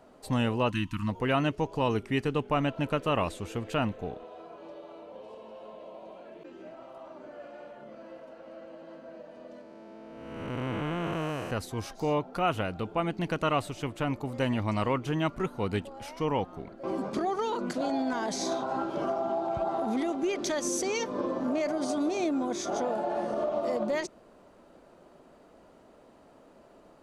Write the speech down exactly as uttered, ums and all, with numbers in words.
Обласної влади і тернополяни поклали квіти до пам'ятника Тарасу Шевченку. Сушко каже, до пам'ятника Тарасу Шевченку в день його народження приходить щороку. Пророк він наш. В любі часи ми розуміємо, що без